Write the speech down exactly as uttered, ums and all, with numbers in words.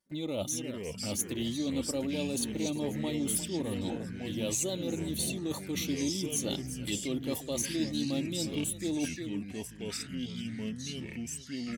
Не раз. Не раз. Острие направлялось прямо в мою сторону. Я замер, не в силах пошевелиться, и только в последний момент успел... Только в последний момент успел...